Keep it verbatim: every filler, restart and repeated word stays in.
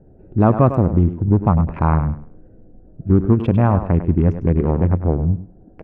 แล้วก็สวัสดีคุณผู้ฟังทาง YouTube Channel ไทย พี บี เอส Radio ด้วยครับผม